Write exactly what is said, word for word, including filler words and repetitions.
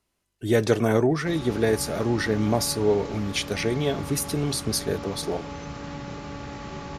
Ядерное оружие является оружием массового уничтожения в истинном смысле этого слова.